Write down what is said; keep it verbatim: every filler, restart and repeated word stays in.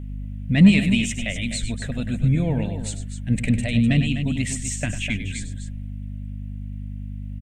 Many of these caves were covered with murals and contain many Buddhist statues.